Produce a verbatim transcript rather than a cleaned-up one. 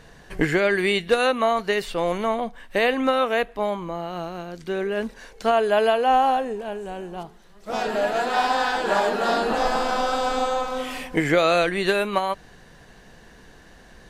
Je lui demandais son nom, elle me répond Madeleine. Tra la la la la la la. Tra la la la la la la. Je lui demande